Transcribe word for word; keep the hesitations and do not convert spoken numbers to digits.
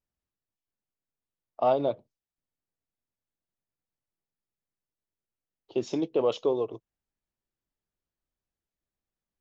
Aynen. Kesinlikle başka olurdu.